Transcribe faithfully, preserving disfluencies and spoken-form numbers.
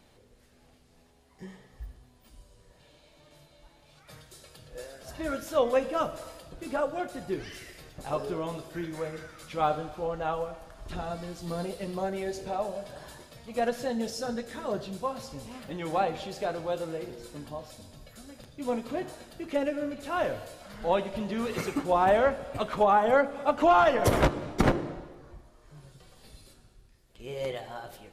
Spirit soul, wake up. You got work to do. Out there on the freeway, driving for an hour. Time is money and money is power. You gotta send your son to college in Boston. And your wife, she's gotta wear the latest from Boston. You wanna quit? You can't even retire. All you can do is acquire, acquire, acquire! Get off your